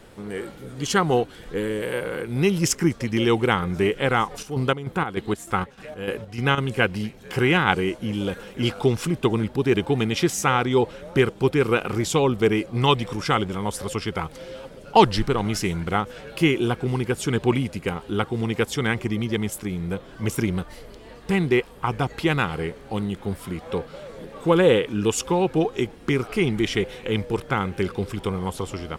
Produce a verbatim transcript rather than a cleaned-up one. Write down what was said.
Diciamo, eh, negli scritti di Leo Grande era fondamentale questa eh, dinamica di creare il, il conflitto con il potere come necessario per poter risolvere nodi cruciali della nostra società. Oggi però mi sembra che la comunicazione politica, la comunicazione anche dei media mainstream, mainstream tende ad appianare ogni conflitto. Qual è lo scopo e perché invece è importante il conflitto nella nostra società?